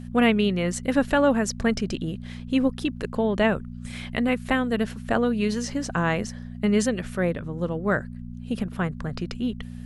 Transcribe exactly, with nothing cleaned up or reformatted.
What I mean is, if a fellow has plenty to eat, he will keep the cold out, and I've found that if a fellow uses his eyes and isn't afraid of a little work, he can find plenty to eat.